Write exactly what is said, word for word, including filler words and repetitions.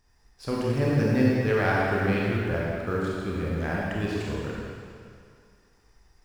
So to him the nymph thereafter made her bed cursed to him and to his children.